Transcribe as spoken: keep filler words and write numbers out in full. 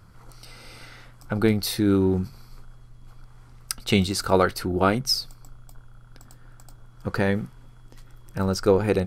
I'm going to change this color to white. Okay, and let's go ahead and